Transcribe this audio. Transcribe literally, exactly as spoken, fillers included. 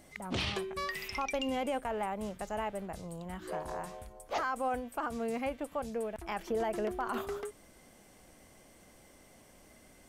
ดำมากพอเป็นเนื้อเดียวกันแล้วนี่ก็จะได้เป็นแบบนี้นะคะทาบนฝ่ามือให้ทุกคนดูนะแอบคิดอะไรกันหรือเปล่า